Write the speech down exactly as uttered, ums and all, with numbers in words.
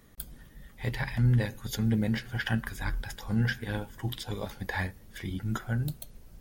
Hätte einem der gesunde Menschenverstand gesagt, dass tonnenschwere Flugzeuge aus Metall fliegen können?